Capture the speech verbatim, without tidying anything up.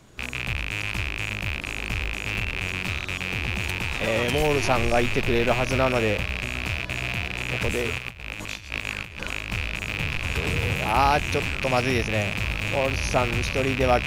えー、モールさんがいてくれるはずなので、ここで、えー、あーちょっとまずいですね。モールさん一人では